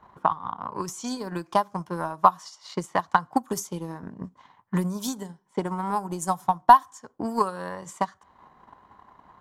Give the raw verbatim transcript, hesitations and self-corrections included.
Enfin, aussi, le cas qu'on peut avoir chez certains couples, c'est le, le nid vide. C'est le moment où les enfants partent, où euh, certains